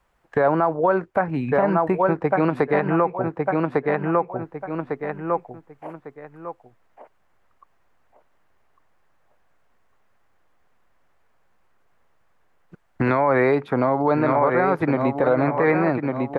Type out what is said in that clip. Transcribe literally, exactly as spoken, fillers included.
te da una vuelta gigante, una vuelta que uno se queda loco, que uno se queda loco, que uno se queda loco, que uno se queda loco. No, de hecho, no venden los órganos, sino literalmente venden, sino literalmente